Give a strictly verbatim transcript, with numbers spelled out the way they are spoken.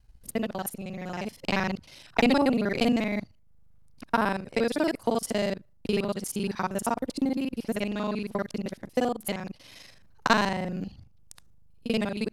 it's been a blessing in your life. And I know when we were in there, um, it was really cool to be able to see you have this opportunity, because I know you've worked in different fields, and um, you know, you